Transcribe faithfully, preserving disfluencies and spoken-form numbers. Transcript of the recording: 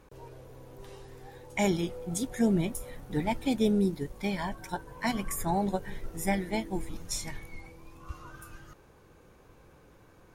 Elle est diplômée de l'Académie de théâtre Alexandre Zalverovitch.